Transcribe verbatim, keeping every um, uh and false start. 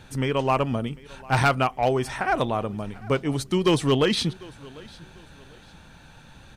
made a lot of money. I have not always had a lot of money, but it was through those relationships